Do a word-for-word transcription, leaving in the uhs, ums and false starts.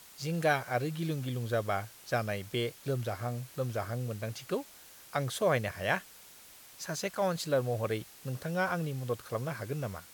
जिंगा आरो गिलुं-गिलुं जाबा जानाय बे लोमजाहां-लोमजाहां मोन्दांथिखौ आं सहायनो हाया। सासे काउनसिलर महरै नोंथाङा आंनि मदद खालामनो हागोन नामा?